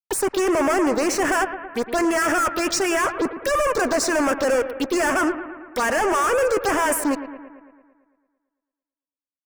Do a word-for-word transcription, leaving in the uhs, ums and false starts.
सखी मम निवेशः विपण्याः अपेक्षया उत्तमं प्रदर्शनम् अकरोत् इति अहं परमानन्दितः अस्मि।